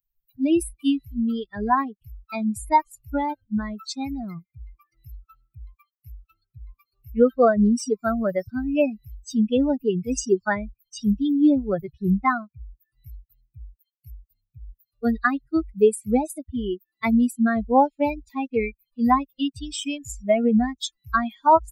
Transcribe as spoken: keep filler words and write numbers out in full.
Please give me a like and subscribe my channel. 如果您喜欢我的烹饪，请给我点个喜欢，请订阅我的频道。When I cook this recipe, I miss my boyfriend Tiger. He likes eating shrimps very much. I hope